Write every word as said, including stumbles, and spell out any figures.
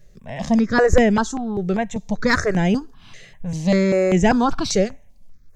איך אני אקרא לזה, משהו באמת שפוקח עיניים, וזה היה מאוד קשה.